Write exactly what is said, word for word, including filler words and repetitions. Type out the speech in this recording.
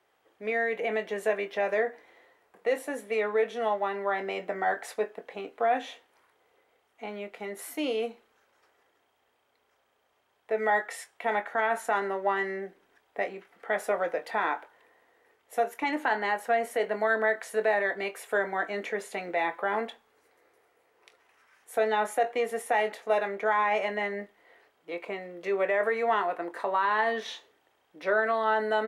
mirrored images of each other. This is the original one where I made the marks with the paintbrush, and you can see the marks come across on the one that you press over the top. So it's kind of fun. That's why I say the more marks the better. It makes for a more interesting background. So now set these aside to let them dry, and then you can do whatever you want with them. Collage, journal on them.